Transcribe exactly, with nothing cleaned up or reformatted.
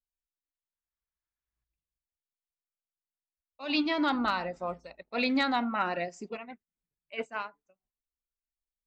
Polignano a mare, forse. È Polignano a mare, sicuramente. Esatto.